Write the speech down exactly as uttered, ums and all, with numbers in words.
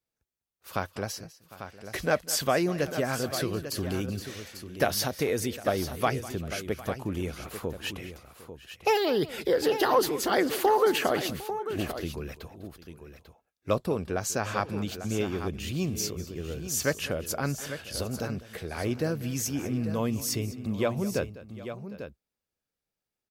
fragt Lasse. Knapp zweihundert Jahre zurückzulegen, das hatte er sich bei weitem spektakulärer vorgestellt. Hey, ihr seht ja aus wie zwei Vogelscheuchen, ruft Rigoletto. Lotto und Lasse haben nicht mehr ihre Jeans und ihre Sweatshirts an, sondern Kleider, wie sie im neunzehnten Jahrhundert